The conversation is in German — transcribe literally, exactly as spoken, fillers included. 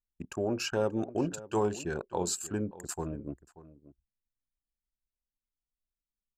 die Tonscherben und Dolche aus Flint gefunden.